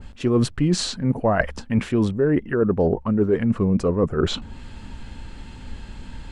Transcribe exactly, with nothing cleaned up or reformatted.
She loves peace and quiet, and feels very irritable under the influence of others.